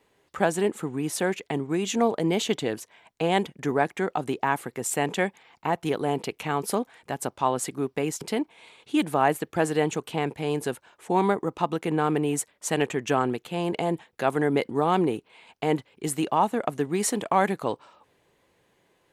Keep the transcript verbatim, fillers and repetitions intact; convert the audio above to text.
President for Research and Regional Initiatives and Director of the Africa Center at the Atlantic Council. That's a policy group based in. He advised the presidential campaigns of former Republican nominees Senator John McCain and Governor Mitt Romney, and is the author of the recent article,